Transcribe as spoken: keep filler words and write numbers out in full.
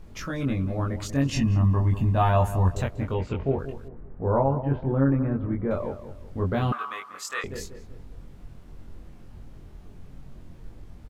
training or an extension number we can dial for technical support. We're all just learning as we go. We're bound to make mistakes.